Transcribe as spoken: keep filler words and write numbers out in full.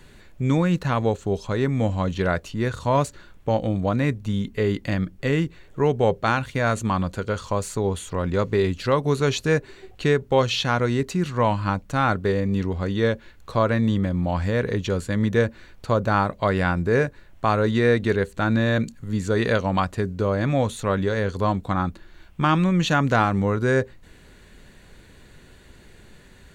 نوعی توافق‌های مهاجرتی خاص با عنوان دی ای ام ای رو با برخی از مناطق خاص استرالیا به اجرا گذاشته که با شرایطی راحت‌تر به نیروهای کار نیمه ماهر اجازه میده تا در آینده برای گرفتن ویزای اقامت دائم استرالیا اقدام کنند. ممنون میشم در مورد